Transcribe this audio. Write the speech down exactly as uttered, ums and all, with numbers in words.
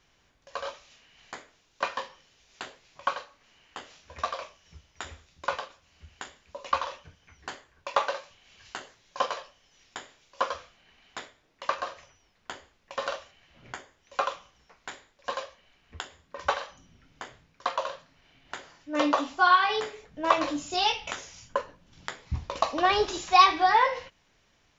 ninety-five, ninety-six, ninety-seven,